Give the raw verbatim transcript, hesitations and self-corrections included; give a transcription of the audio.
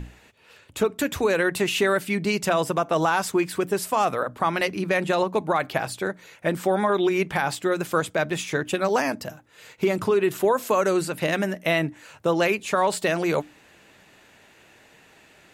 took to Twitter to share a few details about the last weeks with his father, a prominent evangelical broadcaster and former lead pastor of the First Baptist Church in Atlanta. He included four photos of him and, and the late Charles Stanley